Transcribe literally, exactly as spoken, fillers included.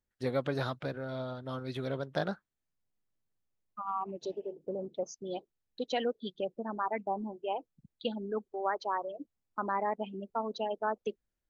जगह पर जहाँ पर नॉन वेज वगैरह बनता है ना। हाँ, मुझे भी बिल्कुल इंटरेस्ट नहीं है। तो चलो ठीक है, फिर हमारा डन हो गया है कि हम लोग गोवा जा रहे हैं। हमारा रहने का हो जाएगा,